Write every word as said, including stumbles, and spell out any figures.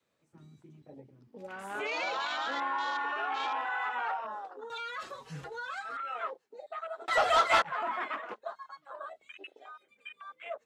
Isang sini talaga. Wow! Wow! Wow!